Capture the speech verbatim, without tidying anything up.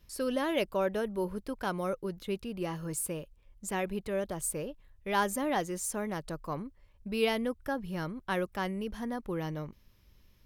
চোলা ৰেকৰ্ডত বহুতো কামৰ উদ্ধৃতি দিয়া হৈছে, যাৰ ভিতৰত আছে ৰাজাৰাজেশ্বৰ নাটকম, বিৰানুক্কাভিয়াম আৰু কান্নীভানা পুৰাণম।